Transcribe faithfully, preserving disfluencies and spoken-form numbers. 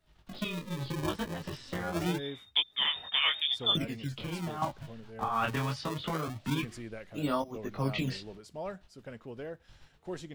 he he wasn't necessarily. So he came out. Uh, there was some sort of beef, you, you know, with the coaching. A little bit smaller, so kind of cool there. Of course, you can.